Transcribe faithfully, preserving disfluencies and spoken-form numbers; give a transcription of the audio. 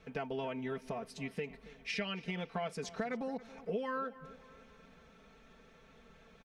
down below on your thoughts. Do you think Sean came across as credible, or